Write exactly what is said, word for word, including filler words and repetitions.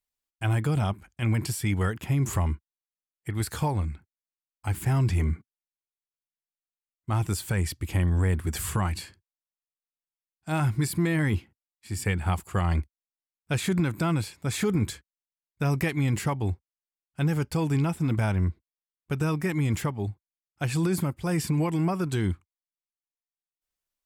and I got up and went to see where it came from. It was Colin. I found him." Martha's face became red with fright. "Ah, Miss Mary," she said, half crying. "I shouldn't have done it. I shouldn't. They'll get me in trouble. I never told thee nothing about him, but they'll get me in trouble. I shall lose my place, and what'll Mother do?"